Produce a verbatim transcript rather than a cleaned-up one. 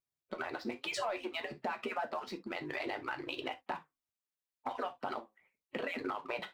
mennä sinne kisoihin. Ja nyt tämä kevät on sitten mennyt enemmän niin, että olen ottanut rennommin